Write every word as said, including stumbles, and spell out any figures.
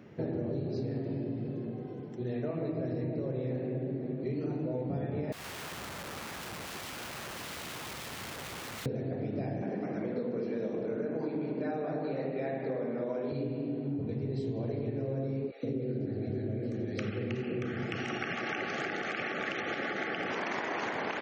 La provincia, de una enorme trayectoria, que nos acompaña de la capital, al departamento Pueyrredón, pero lo hemos invitado aquí a este acto en Nogorí, porque tiene su origen en Nogorí, y nos transmite la